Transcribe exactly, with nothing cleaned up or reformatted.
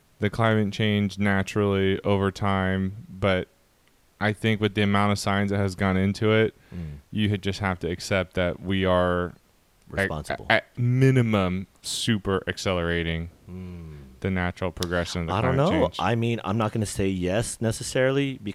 the climate change naturally over time, but I think with the amount of science that has gone into it, mm. you just have to accept that we are responsible. At, at minimum, super accelerating mm. the natural progression of the I climate change. I don't know. Change. I mean, I'm not going to say yes necessarily